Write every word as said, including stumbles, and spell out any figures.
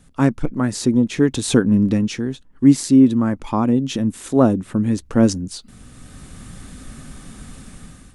I put my signature to certain indentures, received my pottage, and fled from his presence.